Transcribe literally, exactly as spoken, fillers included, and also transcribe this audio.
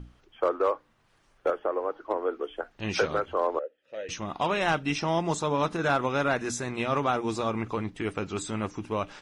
انشالله در سلامت کامل باشن. انشالله. شما آقای عبدی، شما مسابقات در واقع رده سنی ها رو برگزار میکنید توی فدراسیون فوتبال.